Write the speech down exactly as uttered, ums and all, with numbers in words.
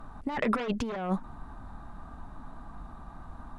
Not a great deal.